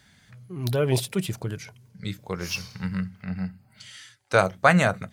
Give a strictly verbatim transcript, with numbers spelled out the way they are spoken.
Да, в институте и в колледже. И в колледже. Угу, угу. Так, понятно.